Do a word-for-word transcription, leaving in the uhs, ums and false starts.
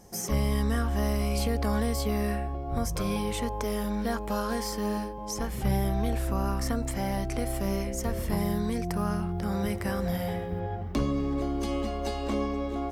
C'est merveille, yeux dans les yeux, on se dit je t'aime. L'air paresseux, ça fait mille fois que ça me fait l'effet. Ça fait mille toits dans mes carnets.